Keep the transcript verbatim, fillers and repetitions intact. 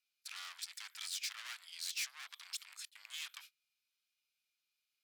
возникает разочарование. Из-за чего? Потому что мы хотим не это.